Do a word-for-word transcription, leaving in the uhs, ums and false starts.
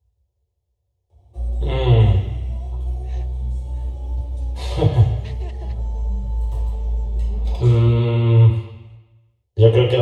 Mm. Mm, yo creo que